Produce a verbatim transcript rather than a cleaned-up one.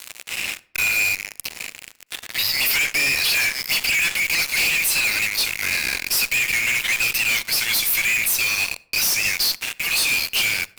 Mi farebbe, cioè, mi prenderebbe un po' la coscienza e l'anima, secondo me, sapere che ognuno di quei dati là, questa mia sofferenza ha senso. Non lo so, cioè,